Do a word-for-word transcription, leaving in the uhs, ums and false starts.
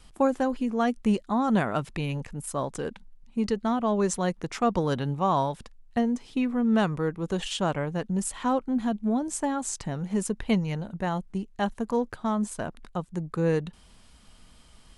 For though he liked the honor of being consulted, he did not always like the trouble it involved, and he remembered with a shudder that Miss Houghton had once asked him his opinion about the ethical concept of the good.